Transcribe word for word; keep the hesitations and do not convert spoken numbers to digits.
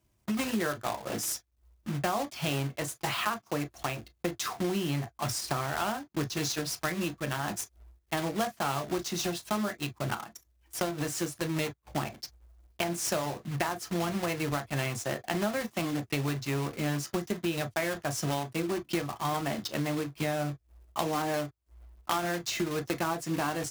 The year goes. Beltane is the halfway point between Ostara, which is your spring equinox, and Litha, which is your summer equinox. So this is the midpoint. And so that's one way they recognize it. Another thing that they would do is, with it being a fire festival, they would give homage and they would give a lot of honor to the gods and goddesses